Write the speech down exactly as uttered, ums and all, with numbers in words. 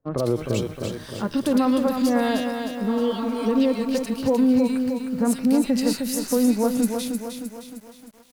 Prawie prawie. A tutaj mamy właśnie no, taki pomnik zamknięcia się w swoim własnym